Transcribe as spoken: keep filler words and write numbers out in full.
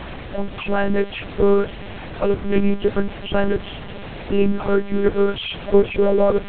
on planets, Earth, out of many different planets, the entire universe goes through a lot of